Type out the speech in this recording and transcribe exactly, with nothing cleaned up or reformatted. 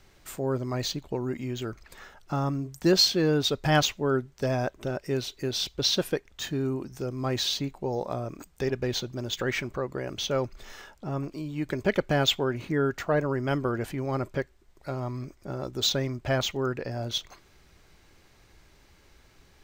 for the MySQL root user. Um, this is a password that uh, is, is specific to the MySQL um, database administration program. So um, you can pick a password here, try to remember it. If you want to pick um, uh, the same password as